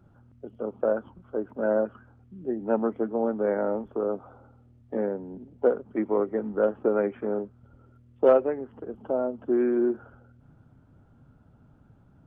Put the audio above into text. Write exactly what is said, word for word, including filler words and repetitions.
It's no fast face mask. The numbers are going down, so and that people are getting vaccinations. So I think it's, it's time to